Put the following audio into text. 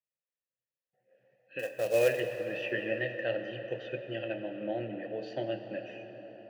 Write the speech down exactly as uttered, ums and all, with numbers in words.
La parole est à Monsieur Lionel Tardy, pour soutenir l'amendement numéro cent vingt-neuf.